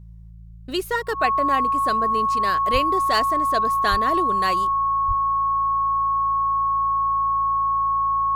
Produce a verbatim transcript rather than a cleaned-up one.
విశాఖ పట్టణానికి సంబంధించిన రెండు శాసనసభ స్థానాలు ఉన్నాయి.